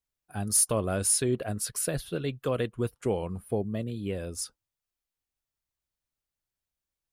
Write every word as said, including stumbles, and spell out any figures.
and Stoller sued and successfully got it withdrawn for many years.